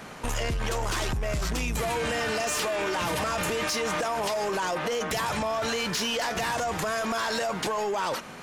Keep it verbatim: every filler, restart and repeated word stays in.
And your hype man, we rollin', let's roll out. My bitches don't hold out. They got Marley G, I gotta find my little bro out.